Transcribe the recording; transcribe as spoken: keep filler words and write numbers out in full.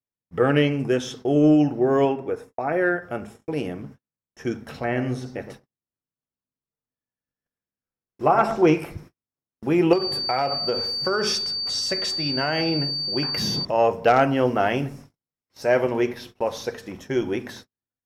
burning this old world with fire and flame to cleanse it. Last week, we looked at the first sixty-nine weeks of Daniel nine, seven weeks plus sixty-two weeks,